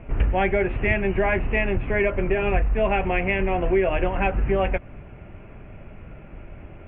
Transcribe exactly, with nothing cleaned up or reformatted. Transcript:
When I go to stand and drive, standing straight up and down, I still have my hand on the wheel. I don't have to feel like I'm